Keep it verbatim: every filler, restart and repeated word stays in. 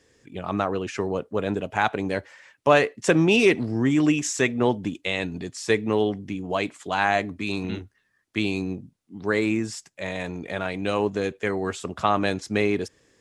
You know, I'm not really sure what, what ended up happening there. But to me, it really signaled the end. It signaled the white flag being mm-hmm. being raised. And, and I know that there were some comments made